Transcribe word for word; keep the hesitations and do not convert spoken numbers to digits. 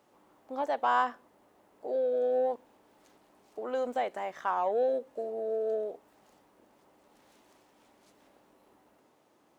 มึงเข้าใจปะกูกูลืมใส่ใจเขากู